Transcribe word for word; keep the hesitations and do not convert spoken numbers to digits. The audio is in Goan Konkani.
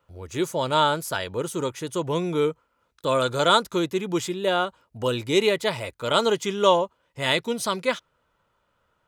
म्हज्या फोनांत सायबर सुरक्षेचो भंग तळघरांत खंय तरी बशिल्ल्या बल्गेरियाच्या हॅकरान रचिल्लो हें आयकून सामकें